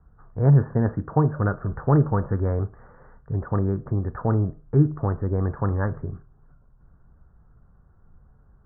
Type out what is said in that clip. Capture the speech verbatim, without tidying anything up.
And his fantasy points went up from twenty points a game in twenty eighteen to twenty-eight points a game in twenty nineteen.